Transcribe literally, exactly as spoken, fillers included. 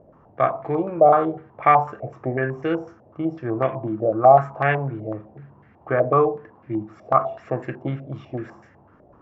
But going by past experiences, this will not be the last time we have grappled with such sensitive issues.